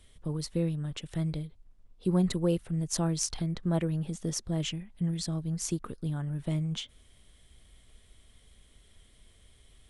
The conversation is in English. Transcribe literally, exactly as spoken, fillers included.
but was very much offended. He went away from the Tsar's tent muttering his displeasure and resolving secretly on revenge.